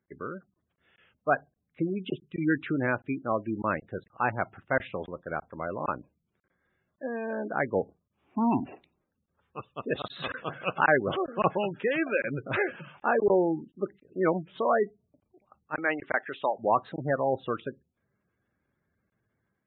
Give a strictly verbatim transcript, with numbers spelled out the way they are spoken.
neighbor. But can you just do your two and a half feet and I'll do mine? Because I have professionals looking after my lawn. And I go, hmm. Yes, I will. Okay, then. I will look, you know, so I I manufacture salt blocks, and we had all sorts of